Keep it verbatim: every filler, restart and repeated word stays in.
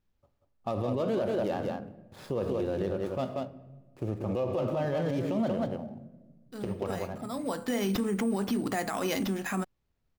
啊，文革这个事件涉及的这个贯，就是整个贯穿人的一生的这种这种过程。可能我对就是中国第五代导演，就是他们